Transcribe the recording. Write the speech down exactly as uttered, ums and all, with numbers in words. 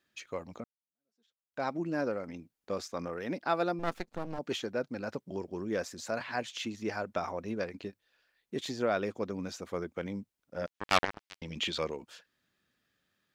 چیکار میکنه؟ قبول ندارم این داستانا رو. یعنی اولا من فکر کنم ما به شدت ملت قرقرویی هستیم، سر هر چیزی هر بهانه‌ای برای اینکه یه چیزی رو علیه خودمون استفاده کنیم این چیزا رو